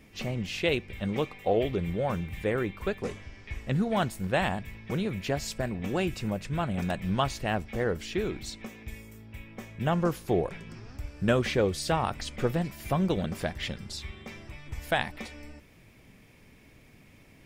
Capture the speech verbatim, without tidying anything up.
change shape, and look old and worn very quickly. And who wants that when you have just spent way too much money on that must-have pair of shoes? Number four. No-show socks prevent fungal infections. Fact.